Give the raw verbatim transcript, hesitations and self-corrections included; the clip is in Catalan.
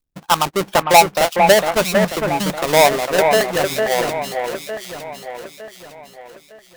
amb aquesta planta mostra simptomàtica l'ola, i el mort.